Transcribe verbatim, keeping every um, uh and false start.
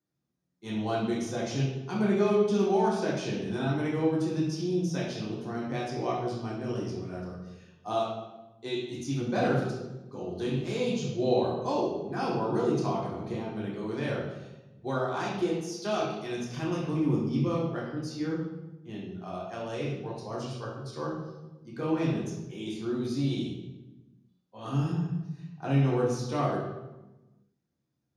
in one big section. I'm going to go to the war section, and then I'm going to go over to the teen section and look for my Patsy Walkers and my Millies or whatever. Uh, it, it's even better if it's Golden Age War. Oh, now we're really talking. Okay, I'm going to go over there where I get stuck, and it's kind of like going to Amoeba Records here in uh, L A, the world's largest record store. You go in, it's A through Z. What? I don't even know where to start.